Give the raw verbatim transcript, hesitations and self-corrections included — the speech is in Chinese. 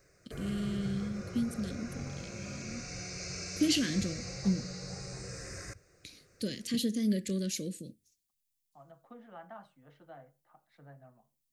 呃 Queensland 昆士兰州，嗯，对，它是在那个州的首府。哦，那昆士兰大学是在它是在那儿吗？